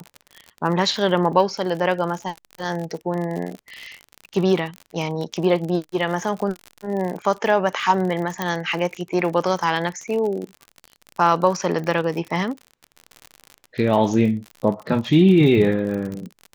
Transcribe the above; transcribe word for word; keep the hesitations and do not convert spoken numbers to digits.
ما باعملهاش غير لمّا باوصل لدرجة مثلًا تكون كبيرة، يعني كبيرة، كبيرة مثلًا كنت فترة باتحمّل مثلًا حاجات كتير وباضغط على نَفْسي و فباوصل للدرجة دي، فاهم؟ أوكي عظيم. طَب كان في